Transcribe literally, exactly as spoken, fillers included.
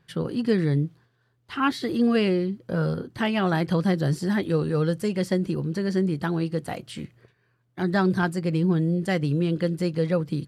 说一个人他是因为呃他要来投胎转世，他有有了这个身体，我们这个身体当为一个载具，让让他这个灵魂在里面跟这个肉体